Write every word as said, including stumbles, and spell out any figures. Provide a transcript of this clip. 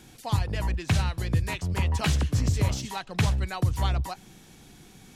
Fire never desiring the next man touch. She said she like a rough and I was right up her